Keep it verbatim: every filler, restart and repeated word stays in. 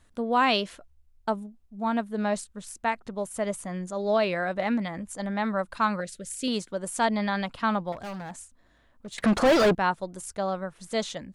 the wife of one of the most respectable citizens, a lawyer of eminence and a member of Congress, was seized with a sudden and unaccountable illness, which completely baffled the skill of her physicians.